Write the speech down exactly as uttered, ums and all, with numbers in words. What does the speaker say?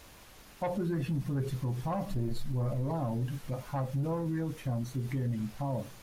Opposition political parties were allowed but had no real chance of gaining power.